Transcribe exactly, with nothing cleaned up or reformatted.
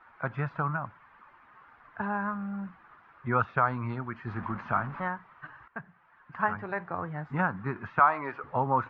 I just don't know. Um, You're sighing here, which is a good sign. Yeah. Time sighing. to let go, yes. Yeah, the sighing is almost